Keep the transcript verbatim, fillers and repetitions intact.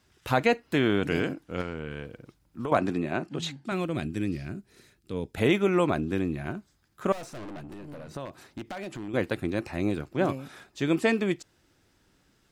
바게트를 음. 로 만드느냐, 또 음. 식빵으로 만드느냐, 또 베이글로 만드느냐, 크로아상으로 만드느냐에 따라서 이 빵의 종류가 일단 굉장히 다양해졌고요. 네. 지금 샌드위치